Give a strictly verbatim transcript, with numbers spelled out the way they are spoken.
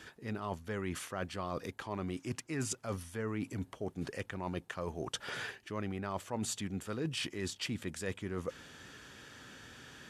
in our very fragile economy. It is a very important economic cohort. Joining me now from Student Village is Chief Executive